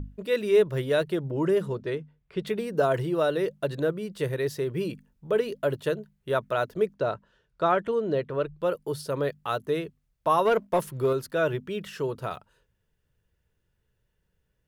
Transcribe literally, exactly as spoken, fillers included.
उनके लिए भैया के बूढ़े होते, खिचड़ी दाढ़ी वाले अजनबी चेहरे से भी, बड़ी अड़चन, या प्राथमिकता, कार्टून नेटवर्क पर उस समय आते, पावर पफ़ गर्ल्स का रिपीट शो था